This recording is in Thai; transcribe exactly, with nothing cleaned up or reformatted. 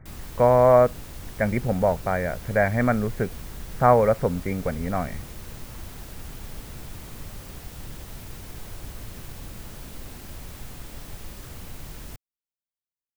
ก็อย่างที่ผมบอกไปอ่ะแสดงให้มันรู้สึกเศร้าและสมจริงกว่านี้หน่อย